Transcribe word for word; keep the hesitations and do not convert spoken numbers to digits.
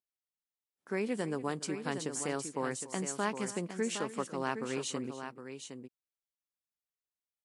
Greater than the one two punch of Salesforce and Slack has been crucial for collaboration.